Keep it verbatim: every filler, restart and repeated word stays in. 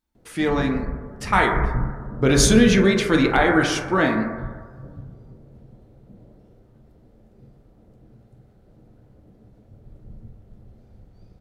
feeling tired. But as soon as you reach for the Irish Spring,